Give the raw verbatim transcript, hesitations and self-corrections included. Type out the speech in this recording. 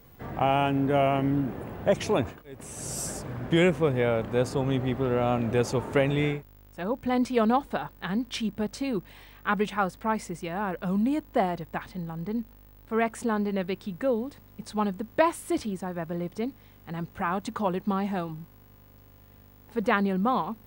And um, excellent. It's beautiful here. There's so many people around. They're so friendly. So plenty on offer, and cheaper too. Average house prices here are only a third of that in London. For ex-Londoner Vicky Gould, it's one of the best cities I've ever lived in, and I'm proud to call it my home. For Daniel Marr,